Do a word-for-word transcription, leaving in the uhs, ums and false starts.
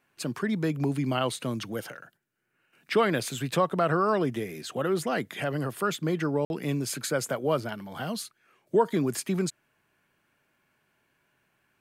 some pretty big movie milestones with her. Join us as we talk about her early days, what it was like having her first major role in the success that was Animal House, working with Steven